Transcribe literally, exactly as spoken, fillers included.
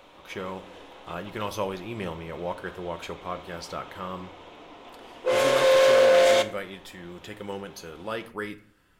show. Uh, you can also always email me at walker at the walk show podcast dot com. If you like the show, I invite you to take a moment to like, rate,